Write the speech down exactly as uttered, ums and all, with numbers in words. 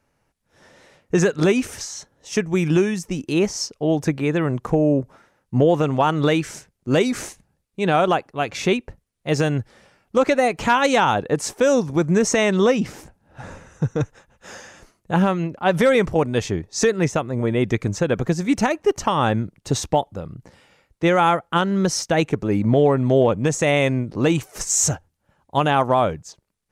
Is it Leafs? Should we lose the S altogether and call more than one leaf leaf? You know, like like sheep, as in, look at that car yard. It's filled with Nissan Leaf. um, a very important issue. Certainly something we need to consider, because if you take the time to spot them, there are unmistakably more and more Nissan Leafs on our roads.